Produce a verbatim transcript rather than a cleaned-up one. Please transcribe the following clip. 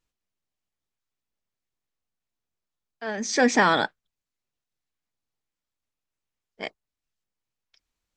嗯，受伤了。对。